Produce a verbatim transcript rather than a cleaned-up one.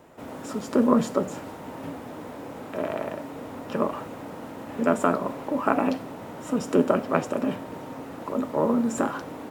そしてもう一つ、えー、今日皆さんをお祓いさせていただきましたね。この大草